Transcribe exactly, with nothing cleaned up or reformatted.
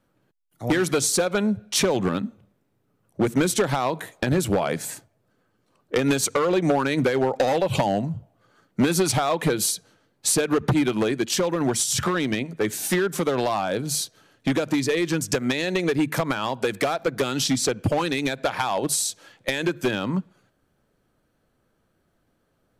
Here's the seven children with Mister Houck and his wife. In this early morning, they were all at home. Missus Houck has said repeatedly the children were screaming. They feared for their lives. You got these agents demanding that he come out. They've got the guns, she said, pointing at the house and at them.